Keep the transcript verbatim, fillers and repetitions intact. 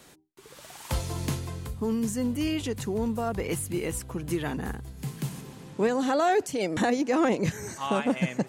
هون زندی جتوون با به اس بی اس کردی رانه. Well, hello, Tim. How are you going? I am